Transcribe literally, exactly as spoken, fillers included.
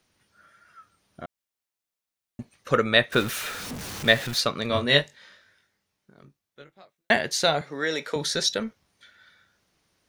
Uh, put a map of map of something on there. Um, but apart from that, it's a really cool system.